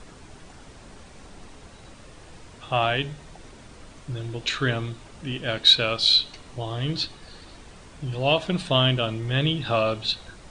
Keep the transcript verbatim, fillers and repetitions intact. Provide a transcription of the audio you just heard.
hide, and then we'll trim the excess lines. You'll often find on many hubs